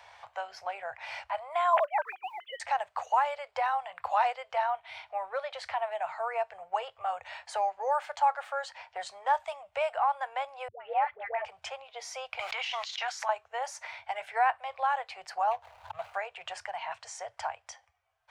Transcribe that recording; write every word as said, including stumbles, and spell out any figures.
those later. And now it's kind of quieted down and quieted down, and we're really just kind of in a hurry up and wait mode. So Aurora photographers, there's nothing big on the menu yet. You're going to continue to see conditions just like this, and if you're at mid-latitudes, well, I'm afraid you're just going to have to sit tight.